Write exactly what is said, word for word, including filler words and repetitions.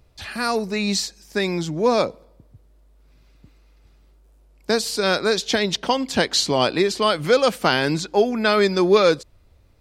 how these things work. Let's, uh, let's change context slightly. It's like Villa fans all knowing the words,